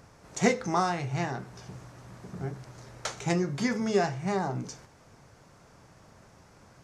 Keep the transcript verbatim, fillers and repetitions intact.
take my hand. Right? Can you give me a hand?